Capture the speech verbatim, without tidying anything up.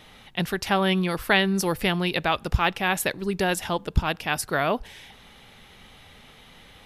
and for telling your friends or family about the podcast. That really does help the podcast grow.